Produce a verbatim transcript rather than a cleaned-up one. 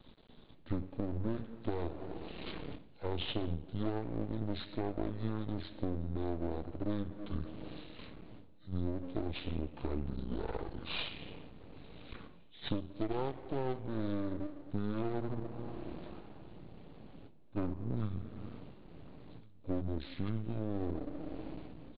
que conecta a Santiago de los Caballeros con Navarrete y otras localidades. Se trata de Pierre Perruy, conocido